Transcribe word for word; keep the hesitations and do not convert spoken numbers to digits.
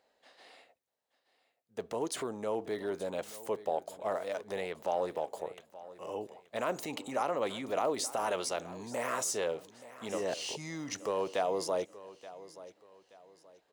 The boats were no bigger than a football or uh, than a volleyball court. Oh. And I'm thinking, you know, I don't know about you, but I always thought it was a massive, you know, yeah. huge boat that was like